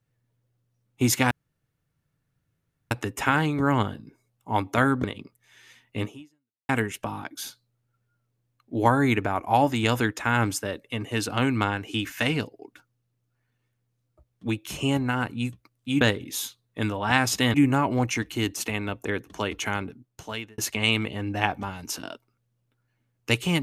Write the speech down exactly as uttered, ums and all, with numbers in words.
He's got the tying run on third inning, and he's in the batter's box, worried about all the other times that in his own mind he failed. We cannot, you, you base in the last inning, you do not want your kid standing up there at the plate trying to play this game in that mindset. They can't